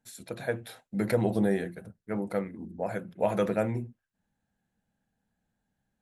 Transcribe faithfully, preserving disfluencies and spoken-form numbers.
بس اتفتحت بكام أغنية كده، جابوا كام واحد واحدة تغني.